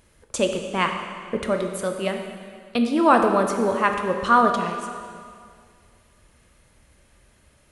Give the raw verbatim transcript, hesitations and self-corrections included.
"Take it back," retorted Sylvia, "and you are the ones who will have to apologize."